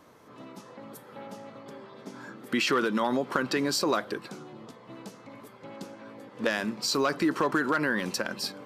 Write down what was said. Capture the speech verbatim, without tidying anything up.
Be sure that normal printing is selected. Then, select the appropriate rendering intent.